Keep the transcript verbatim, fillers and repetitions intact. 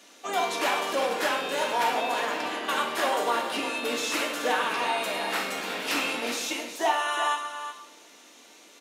君次第君次第